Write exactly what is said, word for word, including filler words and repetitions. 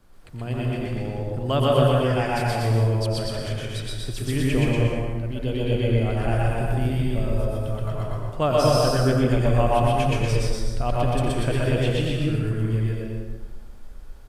Mining people and love of the access to world's perspectives. It's free to join w w w dot apathy dot com. Plus, every week we have optional choices to opt into a cutting-edge group.